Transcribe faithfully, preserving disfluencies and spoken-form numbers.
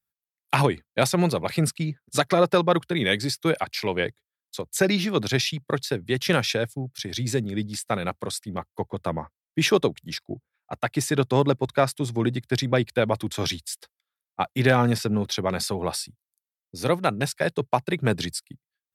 Ahoj, já jsem Honza Vlachinský, zakladatel baru, který neexistuje, a člověk, co celý život řeší, proč se většina šéfů při řízení lidí stane naprostýma kokotama. Píšu o tou knížku a taky si do tohohle podcastu zvu lidi, kteří mají k tématu co říct. A ideálně se mnou třeba nesouhlasí. Zrovna dneska je to Patrik Medřický,